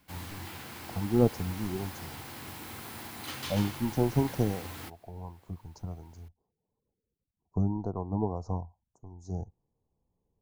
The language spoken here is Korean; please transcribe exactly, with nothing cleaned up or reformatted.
광주나 전주 이런 쪽, 아니면 순천 생태 공원 그 근처라든지 그런 데로 넘어가서 좀 이제